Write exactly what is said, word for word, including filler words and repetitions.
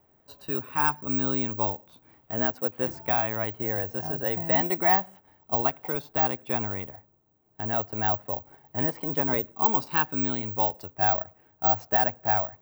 to half a million volts. And that's what this guy right here is. This okay. is a Van de Graaff electrostatic generator. I know it's a mouthful. And this can generate almost half a million volts of power, uh, static power.